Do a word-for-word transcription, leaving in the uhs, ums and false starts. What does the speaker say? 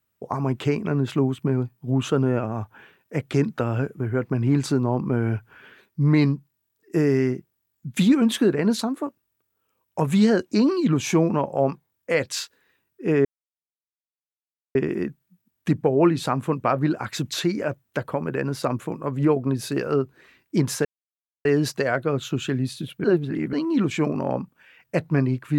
hvor amerikanerne slogs med russerne, og agenter hørte man hele tiden om. Øh, men øh, vi ønskede et andet samfund, og vi havde ingen illusioner om, at øh, øh, det borgerlige samfund bare ville acceptere, at der kom et andet samfund, og vi organiserede en stadig stærkere socialistisk. Vi havde ingen illusioner om, at man ikke